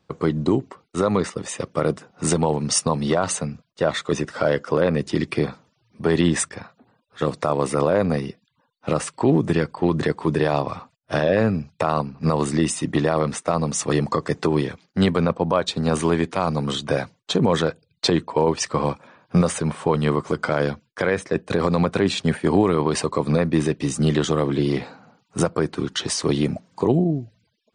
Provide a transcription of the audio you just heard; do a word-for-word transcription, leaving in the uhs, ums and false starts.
Шипить дуб, замислився перед зимовим сном ясен, тяжко зітхає клени, тільки берізка, жовтаво-зелена й раз кудря, кудря, кудрява. Ен там, на узліссі, білявим станом своїм кокетує, ніби на побачення з Левітаном жде, чи, може, Чайковського на симфонію викликає. Креслять тригонометричні фігури високо в небі запізнілі журавлі, запитуючи своїм «кру,